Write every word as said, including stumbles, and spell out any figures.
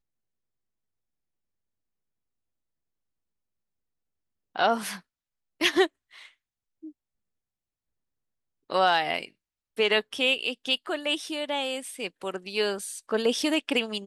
Oh, ay, pero qué, ¿qué colegio era ese? Por Dios, colegio de criminales.